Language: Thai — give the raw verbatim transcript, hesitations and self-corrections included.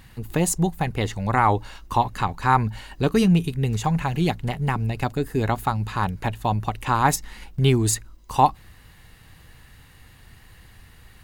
Facebook Fanpage ของเราเคาะข่าวค่ำแล้วก็ยังมีอีกหนึ่งช่องทางที่อยากแนะนำนะครับก็คือรับฟังผ่านแพลตฟอร์มพอดแคสต์ News เคาะ